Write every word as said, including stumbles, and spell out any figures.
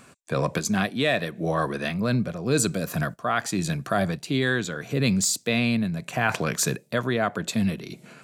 Philip is not yet at war with England, but Elizabeth and her proxies and privateers are hitting Spain and the Catholics at every opportunity.